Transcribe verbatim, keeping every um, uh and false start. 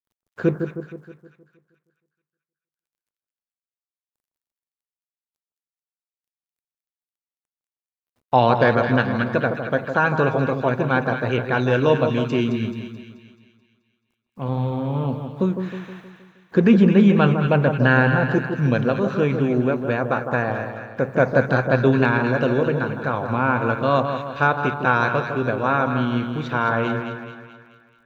คึดอ๋อแต่แบบหนังมันก็แบบไปสร้างตัวละครตัวละครขึ้นมาแต่แต่เหตุการณ์เรือล่มแบบมีจริงอ๋อเพิ่งคือได้ยินได้ยินมันมันแบบนานมากคือเหมือนเราก็เคยดูแวบๆแบบแต่แต่แต่แต่แต่แต่ดูนานแล้วแต่รู้ว่าเป็นหนังเก่ามากแล้วก็ภาพติดตาก็คือแบบว่ามีผู้ชาย